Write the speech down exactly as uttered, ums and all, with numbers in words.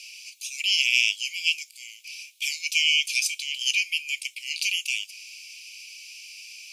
거리에 유명한 그 배우들, 가수들 이름 있는 그 별들이 다